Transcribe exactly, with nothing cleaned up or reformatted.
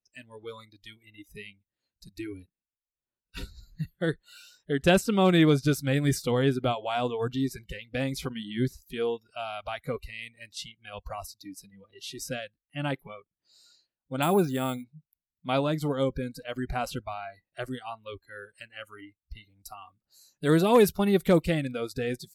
and were willing to do anything to do it. her, her testimony was just mainly stories about wild orgies and gangbangs from a youth fueled uh, by cocaine and cheap male prostitutes anyway. She said, and I quote, "When I was young, my legs were open to every passerby, every onlooker, and every peeking Tom. There was always plenty of cocaine in those days to